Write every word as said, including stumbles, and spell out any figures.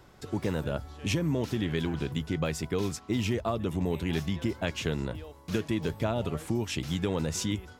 Au Canada. J'aime monter les vélos de D K Bicycles et j'ai hâte de vous montrer le D K Action. Doté de cadres, fourches et guidons en acier,